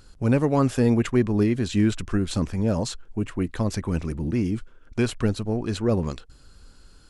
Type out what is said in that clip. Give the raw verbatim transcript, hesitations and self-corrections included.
Whenever one thing which we believe is used to prove something else, which we consequently believe, this principle is relevant.